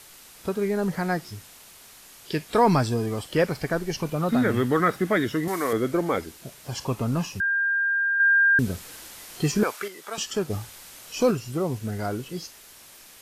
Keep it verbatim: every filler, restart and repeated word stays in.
τότε έγινε ένα μηχανάκι. Και τρόμαζε ο οδηγός και έπεφτε κάτω και σκοτωνόταν. Ναι, δεν μπορεί να χτυπάγεις, όχι μόνο, δεν τρομάζει. Θα, θα σκοτωνώσουν. Και σου λέω, πρόσεξε το. Σε όλους τους δρόμους μεγάλους έχει